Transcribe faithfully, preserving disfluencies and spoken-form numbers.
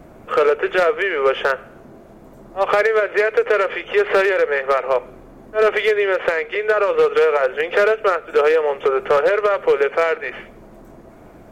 خلط جوی می باشن. آخرین وضعیت ترافیکی سایر محورها: ترافیک نیمه سنگین در آزادراه قزوین کرج محدوده های ممتاز طاهر و پل فردی است.